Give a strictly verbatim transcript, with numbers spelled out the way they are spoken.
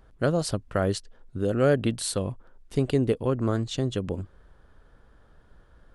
Rather surprised, the lawyer did so, thinking the old man changeable.